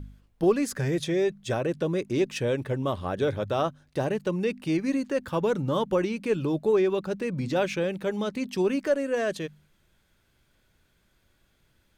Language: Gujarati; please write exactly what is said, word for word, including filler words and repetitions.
પોલીસ કહે છે, જ્યારે તમે એક શયનખંડમાં હાજર હતા ત્યારે તમને કેવી રીતે ખબર ન પડી કે લોકો એ વખતે બીજા શયનખંડમાંથી ચોરી કરી રહ્યા છે?